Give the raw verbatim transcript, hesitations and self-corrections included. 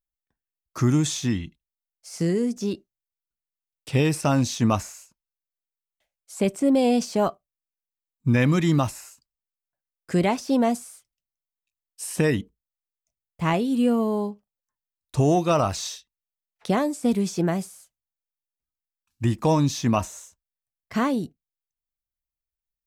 苦しい。数字。計算します。説明書。眠ります。暮らします。せい。大量。唐辛子。キャンセルします。離婚します。会。